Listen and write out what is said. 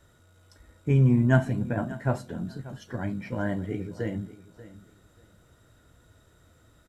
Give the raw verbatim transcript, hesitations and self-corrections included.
He knew nothing about the customs of the strange land he was in.